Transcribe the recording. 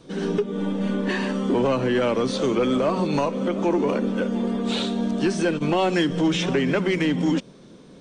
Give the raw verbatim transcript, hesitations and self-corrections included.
वाह या रसूल अल्लाह, हम आप पे कुर्बान जाए। जिस दिन माँ नहीं पूछ रही, नबी नहीं पूछ